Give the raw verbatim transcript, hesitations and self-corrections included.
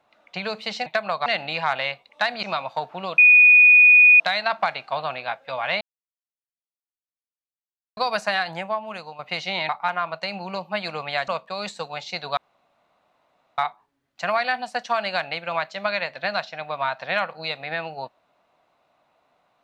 ဒီလိုဖြစ်ရှင်းတပ်မတော်ကနဲ့နေဟာလဲတိုင်းပြည်မှာမဟုတ်ဘူးလို့တိုင်းသားပါတီခေါင်းဆောင်တွေကပြောပါတယ်ကော့ပဆိုင်ရာအငြင်းပွားမှုတွေကိုမဖြစ်ရှင်းရင်အာဏာမသိမ်းဘူးလို့မှတ်ယူလို့မရတော့ပြောရေးဆိုခွင့်ရှိသူကဇန်နဝါရီလ၂၆ရက်နေ့ကနေပြည်တော်မှာကျင်းပခဲ့တဲ့သတင်းစာရှင်းလင်းပွဲမှာသတင်းတော်တို့ရဲ့မေးမြန်းမှုကို